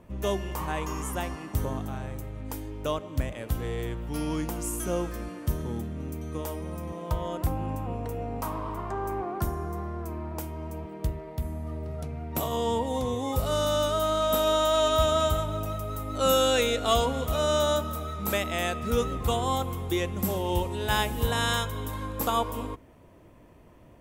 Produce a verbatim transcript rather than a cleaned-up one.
công thành danh thoại, đón mẹ về vui sống cùng con. Âu ơ ơi âu ơ, mẹ thương con biển hồ lai lang tóc